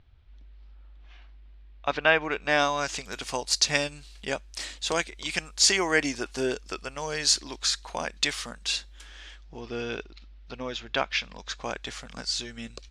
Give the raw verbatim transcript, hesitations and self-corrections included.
I've enabled it now. I think the default's ten. Yep. So I, you can see already that the that the noise looks quite different, or the the noise reduction looks quite different. Let's zoom in.